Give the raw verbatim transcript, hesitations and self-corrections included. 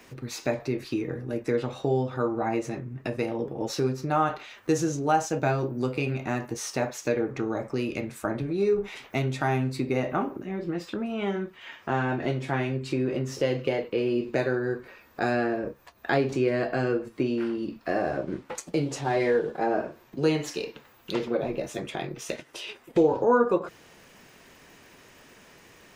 perspective here. Like there's a whole horizon available. So it's not, this is less about looking at the steps that are directly in front of you and trying to get, oh, there's Mister Man, um, and trying to instead get a better uh, idea of the um, entire uh, landscape is what I guess I'm trying to say. For Oracle